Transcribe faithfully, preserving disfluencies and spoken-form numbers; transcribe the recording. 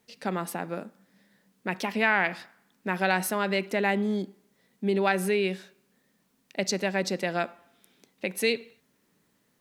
comment ça va. Ma carrière, ma relation avec tel ami, mes loisirs, et cetera, et cetera. Fait que, tu sais,